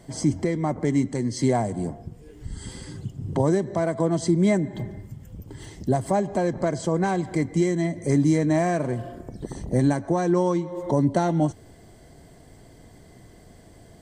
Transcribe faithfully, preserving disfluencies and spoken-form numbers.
Sistema penitenciario. Poder para conocimiento, la falta de personal que tiene el I N R, en la cual hoy contamos